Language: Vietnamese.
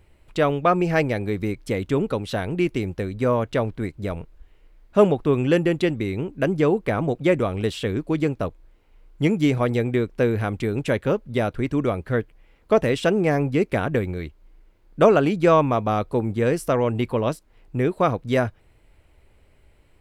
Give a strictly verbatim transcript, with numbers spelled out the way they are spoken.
trong ba mươi hai nghìn người Việt chạy trốn Cộng sản đi tìm tự do trong tuyệt vọng. Hơn một tuần lênh đênh trên biển đánh dấu cả một giai đoạn lịch sử của dân tộc. Những gì họ nhận được từ hạm trưởng Zhukov và thủy thủ đoàn Kirk có thể sánh ngang với cả đời người. Đó là lý do mà bà cùng với Sharon Nicholas, nữ khoa học gia,